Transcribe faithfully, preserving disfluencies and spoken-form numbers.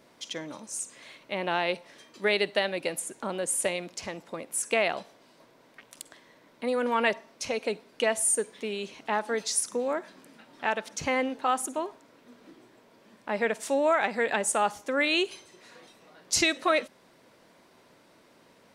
journals. And I rated them against on the same ten-point scale. Anyone want to take a guess at the average score out of ten possible? I heard a four. I heard I saw three. Two point.